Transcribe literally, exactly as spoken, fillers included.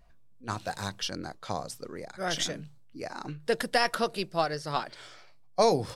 not the action that caused the reaction. Reaction. Yeah. The, that cookie part is hard. Oh,